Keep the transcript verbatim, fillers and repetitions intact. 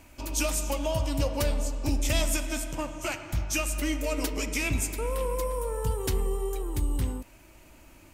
Just belong in your wins. Who cares if it's perfect? Just be one who begins.